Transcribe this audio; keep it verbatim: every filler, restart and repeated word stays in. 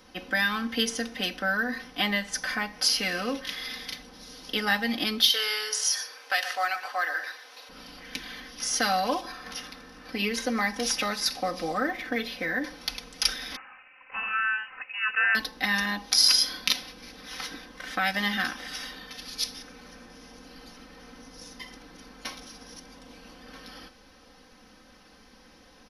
a brown piece of paper, and it's cut to eleven inches by four and a quarter. So we use the Martha Stewart scoreboard right here. At five and a half.